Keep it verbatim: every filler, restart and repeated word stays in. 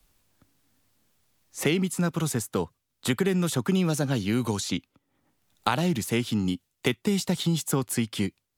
精密なプロセスと熟練の職人技が融合し、あらゆる製品に徹底した品質を追求。